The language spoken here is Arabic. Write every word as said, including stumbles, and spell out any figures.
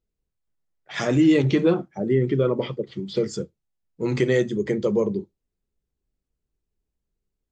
حاليا كده حاليا كده انا بحضر في مسلسل، ممكن يعجبك انت برضه.